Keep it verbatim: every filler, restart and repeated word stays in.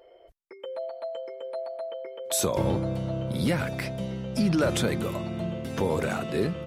Co, jak i dlaczego? Porady